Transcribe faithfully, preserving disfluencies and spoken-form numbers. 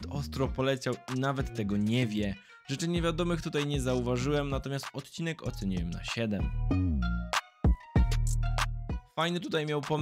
ostro poleciał i nawet tego nie wie. Rzeczy niewiadomych tutaj nie zauważyłem, natomiast odcinek oceniłem na siedem. Fajny tutaj miał pomysł